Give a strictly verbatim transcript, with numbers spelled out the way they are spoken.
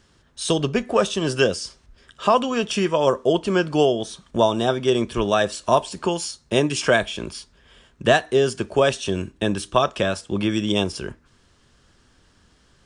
So the big question is this: how do we achieve our ultimate goals while navigating through life's obstacles and distractions? That is the question, and this podcast will give you the answer.